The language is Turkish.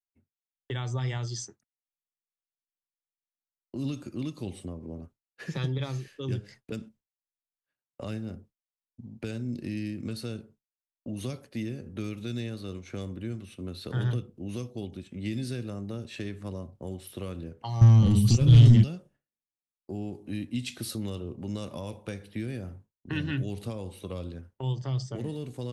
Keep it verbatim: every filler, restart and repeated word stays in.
Biraz daha yazcısın. Ilık ılık olsun abi bana. Sen biraz Ya ılık. ben aynen. Ben e, mesela uzak diye dörde ne yazarım şu an biliyor musun mesela? O Aha. da uzak olduğu için. Yeni Zelanda şey falan Avustralya. Aa, Avustralya. Avustralya'nın da o e, iç kısımları bunlar Outback diyor ya. Hı Yani hı. Orta Avustralya. Olta Avustralya. Oraları falan